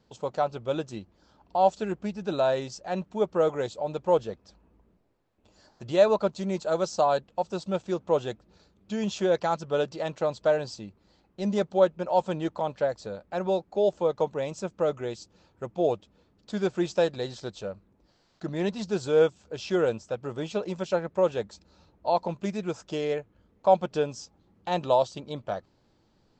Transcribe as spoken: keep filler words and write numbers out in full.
for accountability after repeated delays and poor progress on the project. The D A will continue its oversight of the Smithfield project to ensure accountability and transparency in the appointment of a new contractor and will call for a comprehensive progress report to the Free State Legislature. Communities deserve assurance that provincial infrastructure projects are completed with care, competence and lasting impact.